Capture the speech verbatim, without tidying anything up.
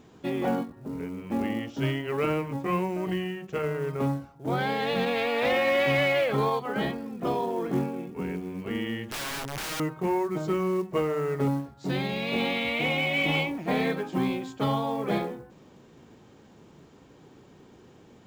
And we sing around throne eternal, way over in glory. When we the chorus supernal, sing heaven's sweet story.